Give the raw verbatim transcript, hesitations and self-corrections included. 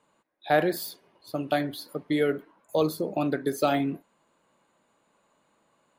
Harris sometimes appeared also on the design.